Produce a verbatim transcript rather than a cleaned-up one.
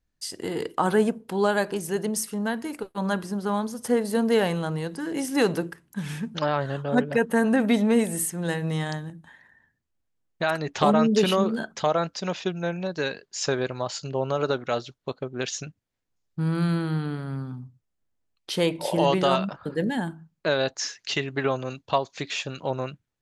e, arayıp bularak izlediğimiz filmler değil ki. Onlar bizim zamanımızda televizyonda yayınlanıyordu. İzliyorduk. Aynen öyle. Hakikaten de bilmeyiz isimlerini yani. Yani Onun Tarantino dışında Tarantino filmlerini de severim aslında. Onlara da birazcık bakabilirsin. hmm, şey Kill O Bill da, olmadı değil mi? evet, Kill Bill onun, Pulp Fiction onun.